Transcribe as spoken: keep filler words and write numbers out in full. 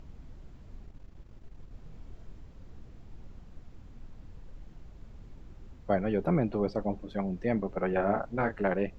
Bueno, yo también tuve esa confusión un tiempo, pero ya la aclaré.